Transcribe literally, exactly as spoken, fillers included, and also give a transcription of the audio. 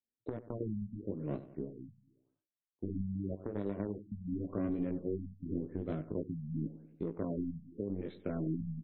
Tuo on lattialla. Ja todella jakaminen on hyvä proteiini, joka on onnestään